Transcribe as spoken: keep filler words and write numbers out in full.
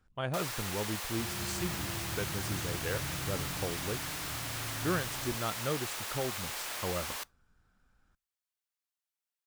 "My husband will be pleased to see you," said Missus Adair, rather coldly. Durrance did not notice the coldness, however.